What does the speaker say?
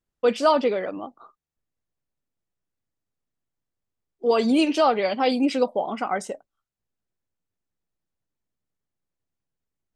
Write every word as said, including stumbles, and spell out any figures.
我知道这个人吗？我一定知道这个人，他一定是个皇上，而且